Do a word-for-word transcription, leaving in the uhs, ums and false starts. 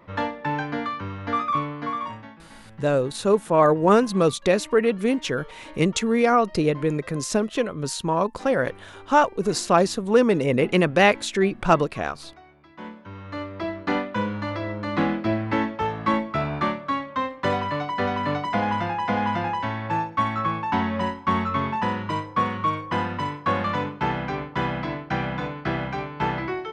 Though, so far, one's most desperate adventure into reality had been the consumption of a small claret, hot with a slice of lemon in it, in a backstreet public house.